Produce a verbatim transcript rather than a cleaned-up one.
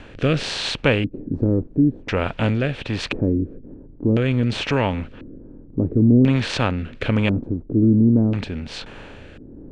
Thus spake Zarathustra, and left his cave, glowing and strong, like a morning sun coming out of gloomy mountains.